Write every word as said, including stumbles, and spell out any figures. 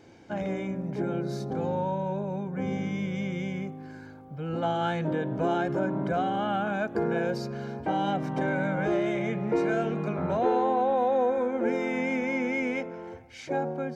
Angel story, blinded by the darkness after angel glory, shepherds